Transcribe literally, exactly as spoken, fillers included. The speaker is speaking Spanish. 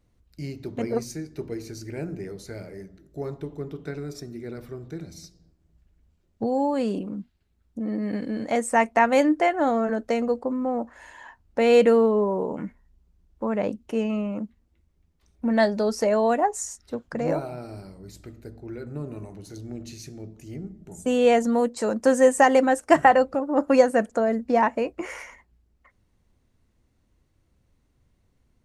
Y tu Me to- país es, tu país es grande, o sea, eh, ¿cuánto, cuánto tardas en llegar a fronteras? Uy, mm, exactamente no lo tengo como, pero por ahí que unas doce horas, yo creo. ¡Wow! Espectacular. No, no, no, pues es muchísimo tiempo. Sí, es mucho. Entonces sale más caro como voy a hacer todo el viaje.